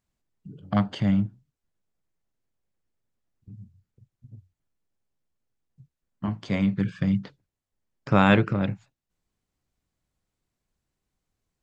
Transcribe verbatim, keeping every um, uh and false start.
Ok. Ok, perfeito. Claro, claro.